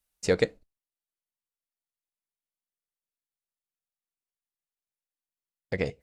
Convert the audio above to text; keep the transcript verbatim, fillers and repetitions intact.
¿Sí o qué? Ok.